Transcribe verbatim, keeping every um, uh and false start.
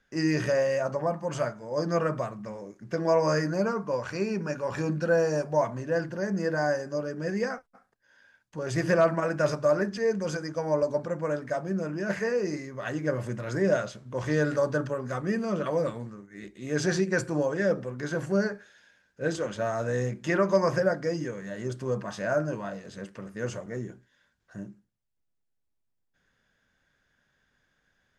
Y dije, a tomar por saco, hoy no reparto. Tengo algo de dinero, cogí, me cogí un tren, bueno, miré el tren y era en hora y media. Pues hice las maletas a toda leche, no sé ni cómo lo compré por el camino el viaje y allí que me fui tres días. Cogí el hotel por el camino, o sea, bueno, y, y ese sí que estuvo bien, porque ese fue eso, o sea, de quiero conocer aquello y ahí estuve paseando y vaya, es, es precioso aquello.